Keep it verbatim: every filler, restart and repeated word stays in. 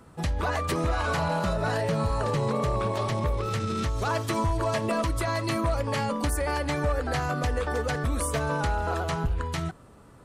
Watu wabayo watu wona uchani wona kuseani wona mane kubatusa